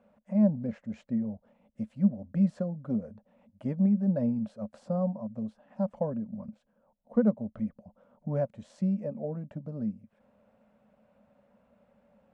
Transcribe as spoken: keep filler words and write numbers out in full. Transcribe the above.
And, Mister Steele, if you will be so good, give me the names of some of those half-hearted ones, critical people, who have to see in order to believe.